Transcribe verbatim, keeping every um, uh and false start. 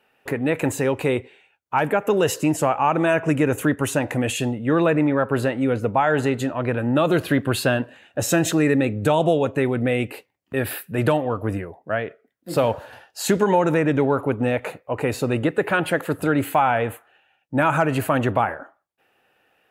Look at Nick and say, okay, I've got the listing, so I automatically get a three percent commission. You're letting me represent you as the buyer's agent. I'll get another three percent. Essentially, they make double what they would make if they don't work with you, right? Okay. So super motivated to work with Nick. Okay, so they get the contract for thirty-five. Now, how did you find your buyer?